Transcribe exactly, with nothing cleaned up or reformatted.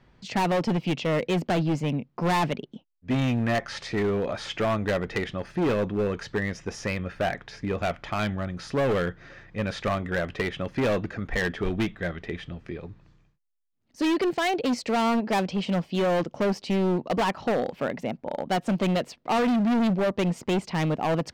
travel to the future is by using gravity. Being next to a strong gravitational field will experience the same effect. You'll have time running slower in a strong gravitational field compared to a weak gravitational field. So you can find a strong gravitational field close to a black hole, for example. That's something that's already really warping space-time with all of its